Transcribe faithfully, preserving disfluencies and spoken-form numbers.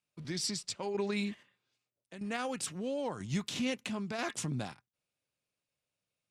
This is totally, and now it's war. You can't come back from that.